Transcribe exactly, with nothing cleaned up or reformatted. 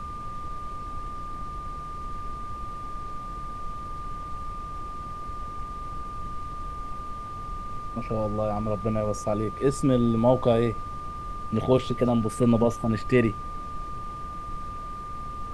ما شاء الله يا عم، ربنا يوسع عليك. اسم الموقع ايه؟ نخش كده نبص لنا بصه نشتري.